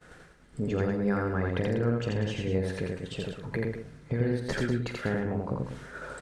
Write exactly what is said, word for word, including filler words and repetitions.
Join me on my Telegram channel, Shreya's Skill Picture. Okay, here is three different mock-up.